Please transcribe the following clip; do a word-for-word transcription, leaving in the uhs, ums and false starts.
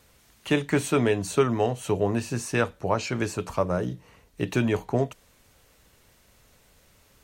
Quelques semaines seulement seront nécessaires pour achever ce travail et tenir compte